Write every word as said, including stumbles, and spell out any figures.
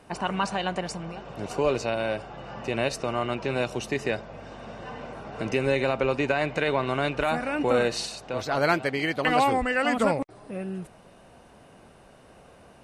a estar más adelante en este mundial? El fútbol es, eh, tiene esto, ¿no? No entiende de justicia. Entiende que la pelotita entre, cuando no entra, Ferrando. pues... pues adelante, Miguelito. Venga, vamos, Miguelito. El